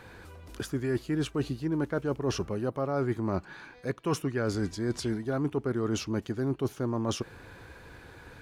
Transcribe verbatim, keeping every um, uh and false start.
στη διαχείριση που έχει γίνει με κάποια πρόσωπα. Για παράδειγμα, εκτός του Γιαζίτζη, έτσι, για να μην το περιορίσουμε και δεν είναι το θέμα μας.